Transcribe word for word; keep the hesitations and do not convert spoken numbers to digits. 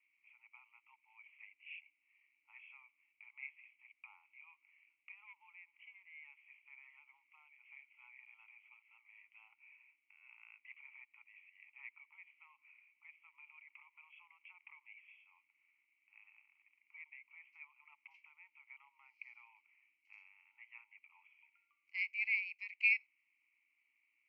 se ne parla dopo il sedici. Adesso per me esiste il palio, però volentieri assisterei ad un palio senza avere la responsabilità eh, di prefetto di Siena. Ecco, questo, questo me, lo ripro- me lo sono già promesso, eh, quindi questo è un appuntamento che non mancherò eh, negli anni prossimi. Eh, direi perché...